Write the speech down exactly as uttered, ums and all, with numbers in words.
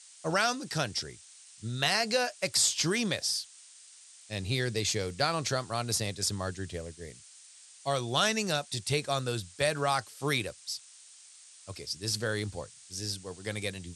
around the country, MAGA extremists, and here they show Donald Trump, Ron DeSantis, and Marjorie Taylor Greene, are lining up to take on those bedrock freedoms. Okay, so this is very important because this is where we're going to get into